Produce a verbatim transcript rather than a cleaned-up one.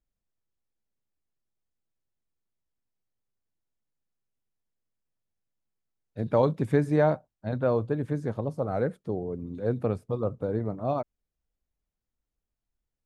انت قلت فيزياء، انت قلت لي فيزياء خلاص انا عرفت، والانترستيلر تقريبا اه.